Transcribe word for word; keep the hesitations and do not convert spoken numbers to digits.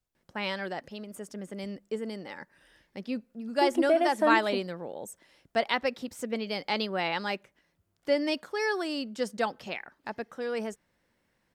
plan or that payment system isn't in isn't in there. Like you, you guys know that that's violating the rules, but Epic keeps submitting it anyway. I'm like, then they clearly just don't care. Epic clearly has